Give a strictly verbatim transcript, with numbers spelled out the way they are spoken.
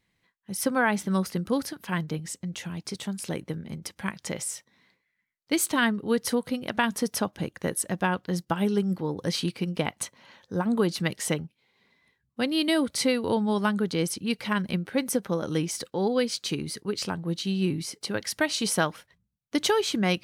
I summarise the most important findings and try to translate them into practice. This time we're talking about a topic that's about as bilingual as you can get, language mixing. When you know two or more languages, you can, in principle at least, always choose which language you use to express yourself. The choice you make